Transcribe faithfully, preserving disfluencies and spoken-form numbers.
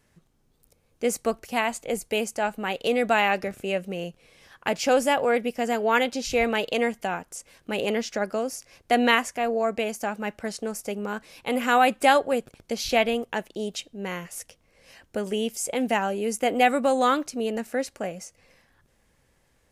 This bookcast is based off my inner biography of me. I chose that word because I wanted to share my inner thoughts, my inner struggles, the mask I wore based off my personal stigma, and how I dealt with the shedding of each mask. Beliefs and values that never belonged to me in the first place.